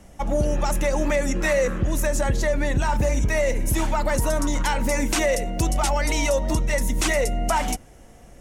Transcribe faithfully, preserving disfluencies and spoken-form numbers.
Pour parce que vous méritez, ou c'est seul chemin la vérité. Si vous pas quoi amis à vérifier, toute parole liée, tout est édifié.